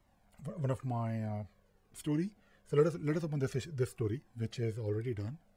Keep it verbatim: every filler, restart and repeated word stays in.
one of my uh, story. So let us let us open this this story, which is already done.